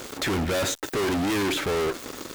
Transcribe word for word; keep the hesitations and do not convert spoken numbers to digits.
to invest thirty years for